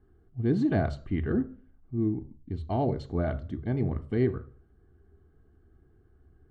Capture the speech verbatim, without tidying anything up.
"What is it?" asked Peter, who is always glad to do anyone a favor.